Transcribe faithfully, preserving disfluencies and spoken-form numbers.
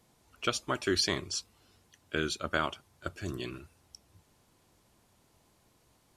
Just My Two Cents is about opinion.